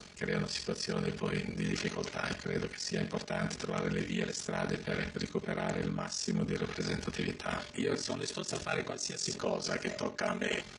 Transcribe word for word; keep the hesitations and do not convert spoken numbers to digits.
creano situazioni poi di difficoltà, e credo che sia importante trovare le vie, le strade per recuperare il massimo di rappresentatività. Io sono disposto a fare qualsiasi cosa che tocca a me.